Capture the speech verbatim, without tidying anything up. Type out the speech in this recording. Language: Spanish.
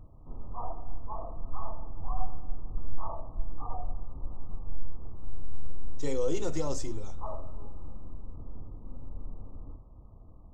Che, Godín o Thiago Silva.